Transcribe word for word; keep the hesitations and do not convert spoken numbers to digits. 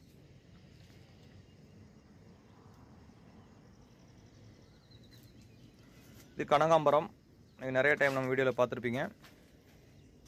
இது கனகாம்பரம். நீங்கள் நிறைய டைம் நம்ம வீடியோவில் பார்த்துருப்பீங்க.